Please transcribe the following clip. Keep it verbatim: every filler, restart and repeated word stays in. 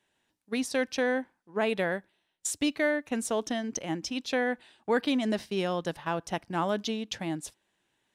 researcher, writer, speaker, consultant, and teacher working in the field of how technology transforms